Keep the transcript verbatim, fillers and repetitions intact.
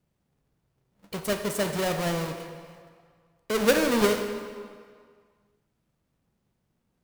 It's like this idea of like, it literally,